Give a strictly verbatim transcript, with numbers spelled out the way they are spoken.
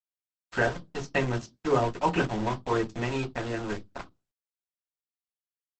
Brown is famous throughout Oklahoma for its many Italian restaurants.